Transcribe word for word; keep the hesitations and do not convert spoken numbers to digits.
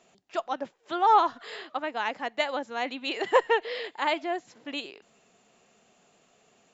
drop on the floor. Oh my god, I can't. That was my limit. I just flip.